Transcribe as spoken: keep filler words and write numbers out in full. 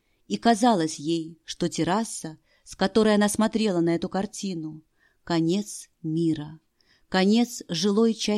И казалось ей, что терраса, с которой она смотрела на эту картину, конец мира, конец жилой части